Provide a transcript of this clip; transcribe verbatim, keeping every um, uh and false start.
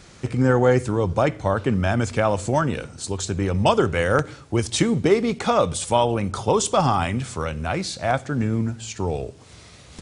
Making their way through a bike park in Mammoth, California. This looks to be a mother bear with two baby cubs following close behind for a nice afternoon stroll.